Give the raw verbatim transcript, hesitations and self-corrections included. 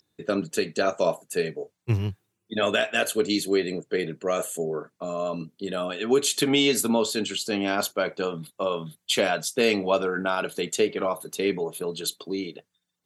them to take death off the table. Mm-hmm. You know, that that's what he's waiting with bated breath for, um, you know, which to me is the most interesting aspect of, of Chad's thing, whether or not if they take it off the table, if he'll just plead.